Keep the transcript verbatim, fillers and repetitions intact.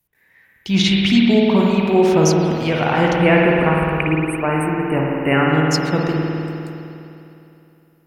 Die Shipibo-Konibo versuchen ihre althergebrachte Lebensweise mit der modernen zu verbinden.